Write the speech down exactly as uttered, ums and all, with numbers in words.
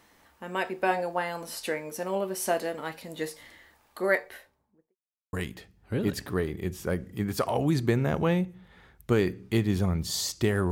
I might be bowing away on the strings, and all of a sudden I can just grip. Great. Really? It's great. It's like it's always been that way, but it is on steroids.